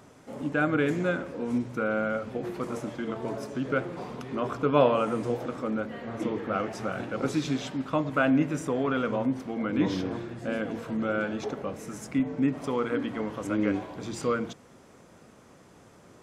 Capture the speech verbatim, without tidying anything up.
in diesem Rennen und äh, hoffen, das natürlich auch zu bleiben nach den Wahlen und hoffentlich können so gewählt zu werden. Aber es ist im Kanton Bern nicht so relevant, wo man ist, äh, auf dem äh, Listenplatz. Es gibt nicht so Erhebungen, wo man kann sagen, es ist so ein